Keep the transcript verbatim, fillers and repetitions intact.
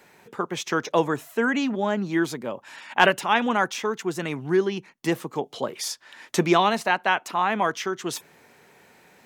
Purpose Church over thirty-one years ago, at a time when our church was in a really difficult place. To be honest, at that time, our church was